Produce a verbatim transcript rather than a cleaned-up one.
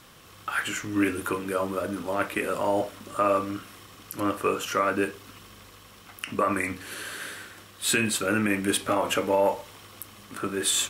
I just really couldn't get on with it. I didn't like it at all um, when I first tried it. But I mean, since then, I mean, this pouch I bought for this